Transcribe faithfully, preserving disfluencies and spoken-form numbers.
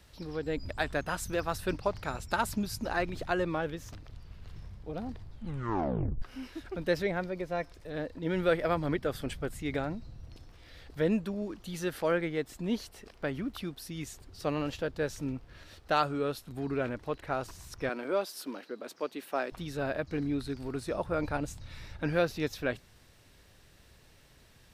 wo wir denken, Alter, das wäre was für ein Podcast. Das müssten eigentlich alle mal wissen. Oder? Ja. Und deswegen haben wir gesagt, äh, nehmen wir euch einfach mal mit auf so einen Spaziergang. Wenn du diese Folge jetzt nicht bei YouTube siehst, sondern stattdessen da hörst, wo du deine Podcasts gerne hörst, zum Beispiel bei Spotify, Deezer, Apple Music, wo du sie auch hören kannst, dann hörst du jetzt vielleicht